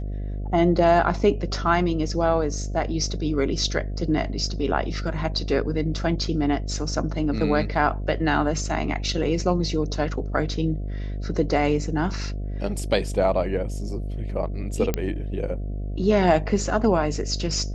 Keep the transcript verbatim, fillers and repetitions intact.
And uh, I think the timing as well is that used to be really strict, didn't it? It used to be like you've got to have to do it within twenty minutes or something of the mm. workout. But now they're saying actually, as long as your total protein for the day is enough. And spaced out, I guess, is if you can't instead of eat, yeah. Yeah, because otherwise it's just